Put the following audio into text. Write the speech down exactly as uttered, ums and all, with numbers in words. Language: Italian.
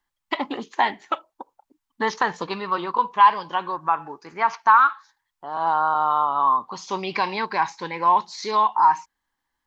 Eh, nel senso nel senso che mi voglio comprare un drago barbuto. In realtà, eh, questo amico mio che ha sto negozio ha